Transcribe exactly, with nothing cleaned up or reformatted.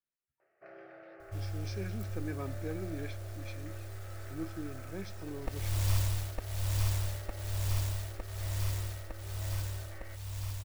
Els francesos també van perdre diversos vaixells que no feien res amb l'evacuació.